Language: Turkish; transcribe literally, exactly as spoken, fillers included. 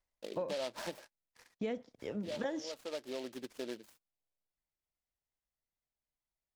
O... Beraber. Ya ben basarak yolu gidip geliriz.